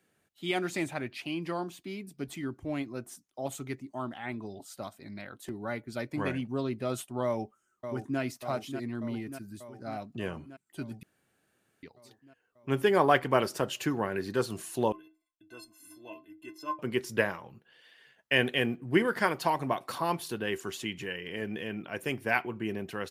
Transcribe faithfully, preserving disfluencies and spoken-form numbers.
he understands how to change arm speeds, but to your point, let's also get the arm angle stuff in there too, right? Because I think right. that he really does throw with nice touch oh, intermediate oh, to the uh, yeah. to the field. And the thing I like about his touch too, Ryan, is he doesn't float. It doesn't float. It gets up and gets down. And and we were kind of talking about comps today for C J, and and I think that would be an interesting